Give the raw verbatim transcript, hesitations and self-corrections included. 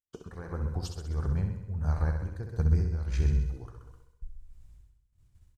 reben posteriorment una rèplica també d'argent pur.